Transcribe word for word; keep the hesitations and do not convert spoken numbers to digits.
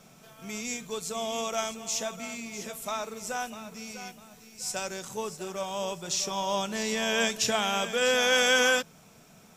میگذارم شبیه فرزندی سر خود را به شانه کعبه.